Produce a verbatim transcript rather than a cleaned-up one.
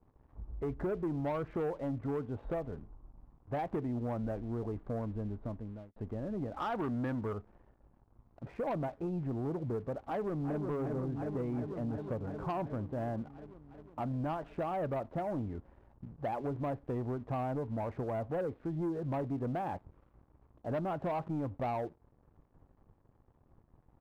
It could be Marshall and Georgia Southern. That could be one that really forms into something nice again. And again, I remember, I'm showing my age a little bit, but I remember, I remember those days in the Southern Conference, and I'm not shy about telling you, that was my favorite time of Marshall athletics. For you, it might be the M A C. And I'm not talking about